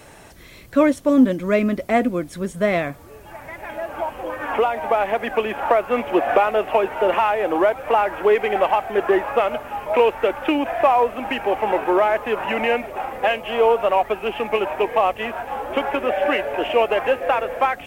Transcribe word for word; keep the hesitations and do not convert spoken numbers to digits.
Correspondent Raymond Edwards was there. Flanked by a heavy police presence with banners hoisted high and red flags waving in the hot midday sun, close to two thousand people from a variety of unions, N G Os and opposition political parties took to the streets to show their dissatisfaction